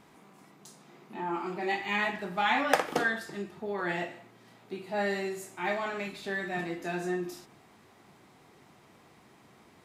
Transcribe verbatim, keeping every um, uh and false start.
Now I'm going to add the violet first and pour it because I want to make sure that it doesn't